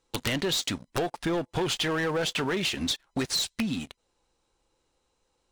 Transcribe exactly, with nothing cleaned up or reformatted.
dentist to bulk fill posterior restorations with speed.